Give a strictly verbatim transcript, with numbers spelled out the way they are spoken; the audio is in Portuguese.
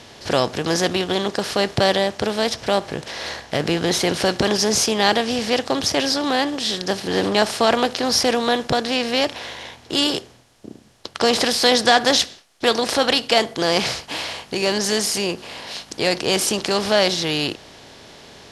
próprio, mas a Bíblia nunca foi para proveito próprio. A Bíblia sempre foi para nos ensinar a viver como seres humanos, da, da melhor forma que um ser humano pode viver e com instruções dadas pelo fabricante, não é? Digamos assim. Eu, é assim que eu vejo. E